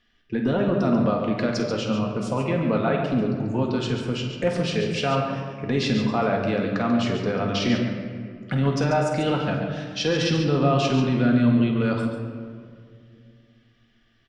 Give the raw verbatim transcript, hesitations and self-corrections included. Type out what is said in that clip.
לדרג אותנו באפליקציות השונות, לפרגן בלייקים ותגובות איפה שאפשר, כדי שנוכל להגיע לכמה שיותר אנשים. אני רוצה להזכיר לכם ששום דבר שאולי ואני אומרים לא יכול